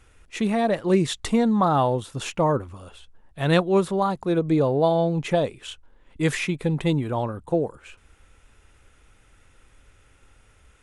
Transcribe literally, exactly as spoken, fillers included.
She had at least ten miles the start of us, and it was likely to be a long chase if she continued on her course.